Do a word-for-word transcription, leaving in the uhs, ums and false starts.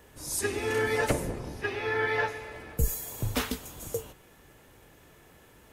Serious.